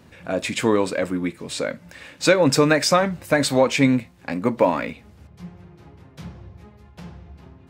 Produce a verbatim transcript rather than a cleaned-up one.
uh, tutorials every week or so. So until next time, thanks for watching and goodbye.